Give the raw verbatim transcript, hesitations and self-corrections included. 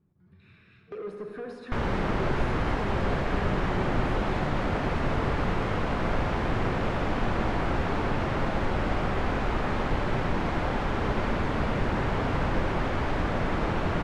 It was the first time.